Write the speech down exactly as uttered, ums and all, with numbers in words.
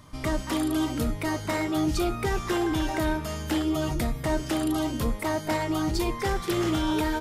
Kau pilih buka tak ninja, kau pilih kau pilih kau, kau pilih buka tak ninja, kau pilih kau.